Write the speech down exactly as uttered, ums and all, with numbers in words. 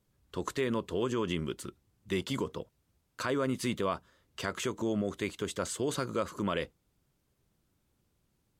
特定の登場人物、出来事、会話については脚色を目的とした創作が含まれ、